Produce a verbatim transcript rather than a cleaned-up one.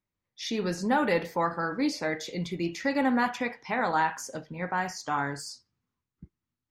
She was noted for her research into the trigonometric parallax of nearby stars.